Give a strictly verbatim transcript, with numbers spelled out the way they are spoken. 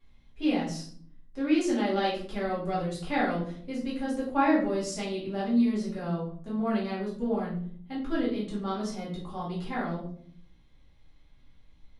P S. The reason I like Carol Brothers' Carol is because the choir boys sang it eleven years ago, the morning I was born, and put it into Mama's head to call me Carol.